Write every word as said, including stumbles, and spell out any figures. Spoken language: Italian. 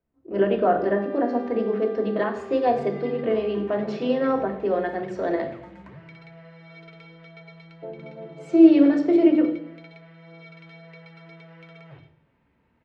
Me lo ricordo, era tipo una sorta di gufetto di plastica e se tu gli premevi il pancino partiva una canzone. Sì, una specie di giu...